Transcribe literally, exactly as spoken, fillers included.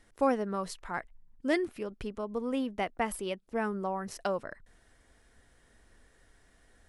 For the most part, Linfield people believed that Bessie had thrown Lawrence over.